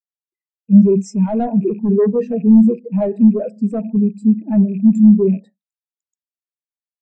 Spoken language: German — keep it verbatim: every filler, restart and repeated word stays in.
In sozialer und ökologischer Hinsicht erhalten wir aus dieser Politik einen guten Wert.